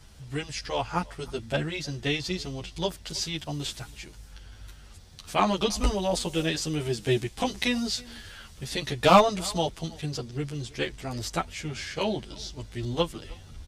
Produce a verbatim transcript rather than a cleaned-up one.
brim straw hat with the berries and daisies and would love to see it on the statue. Farmer Goodsman will also donate some of his baby pumpkins. We think a garland of small pumpkins and ribbons draped around the statue's shoulders would be lovely.